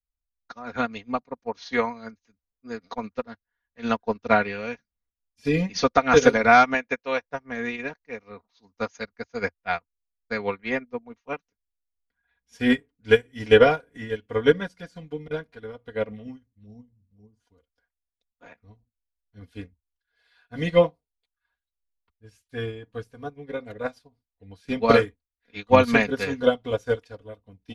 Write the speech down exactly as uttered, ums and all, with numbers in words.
con la misma proporción en, en, contra, en lo contrario. ¿eh? Sí, hizo tan pero... aceleradamente todas estas medidas que resulta ser que se está devolviendo muy fuerte. Sí, le, y le va, y el problema es que es un boomerang que le va a pegar muy, muy, muy fuerte. Bueno. ¿no? En fin. Amigo, este, pues te mando un gran abrazo. Como siempre, Igual, igualmente. Como siempre es un gran placer charlar contigo.